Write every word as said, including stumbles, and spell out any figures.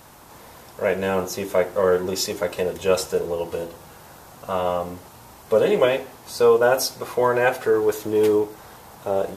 right now and see if I, or at least see if I can adjust it a little bit. Um, but anyway, so that's before and after with new uh,